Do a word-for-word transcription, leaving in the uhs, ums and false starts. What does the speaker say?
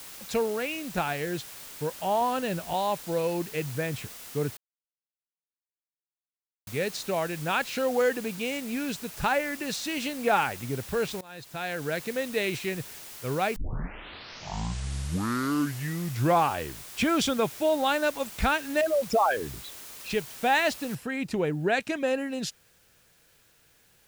Terrain tires for on and off-road adventure. Go to get started. Not sure where to begin? Use the Tire Decision Guide to get a personalized tire recommendation. The right where you drive. Choose from the full lineup of Continental tires. Shipped fast and free to a recommended installer.